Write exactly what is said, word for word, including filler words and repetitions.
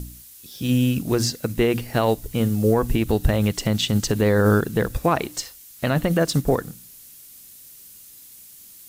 he was a big help in more people paying attention to their, their plight. And I think that's important.